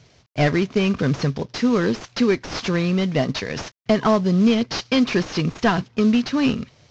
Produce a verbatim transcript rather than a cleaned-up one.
Everything from simple tours to extreme adventures, and all the niche, interesting stuff in between.